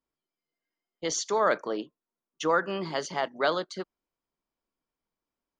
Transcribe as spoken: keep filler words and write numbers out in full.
Historically, Jordan has had relatively